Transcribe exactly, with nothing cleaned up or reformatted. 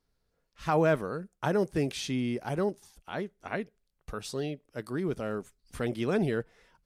However, I don't think she, I don't, I, I personally agree with our friend Guylaine here.